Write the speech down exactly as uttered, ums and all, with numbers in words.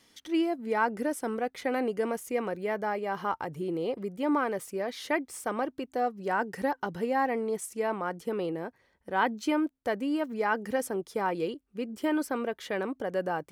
राष्ट्रिय व्याघ्र संरक्षण निगमस्य मर्यादायाः अधीने विद्यमानस्य षड् समर्पित व्याघ्र अभयारण्यस्य माध्यमेन राज्यं तदीयव्याघ्र सङ्ख्यायै विध्यनुसंरक्षणं प्रददाति।